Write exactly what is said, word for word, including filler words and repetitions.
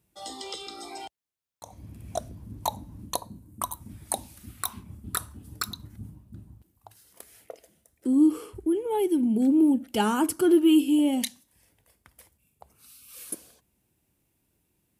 Ooh, wonder why the Momo Dad's gonna be here.